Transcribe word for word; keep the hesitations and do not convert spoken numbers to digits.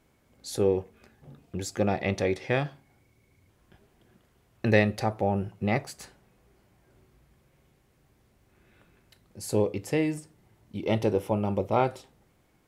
So I'm just gonna enter it here and then tap on next. So it says you enter the phone number that